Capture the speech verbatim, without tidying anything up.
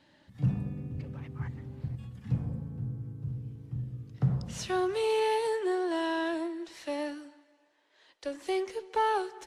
Goodbye, partner. Throw me in the landfill. Don't think about